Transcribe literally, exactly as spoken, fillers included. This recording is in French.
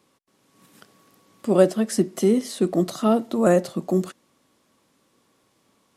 Pour être accepté, ce contrat doit être compris.